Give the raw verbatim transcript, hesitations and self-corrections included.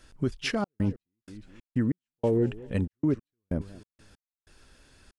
With chattering teeth, he reached forward and drew it to him.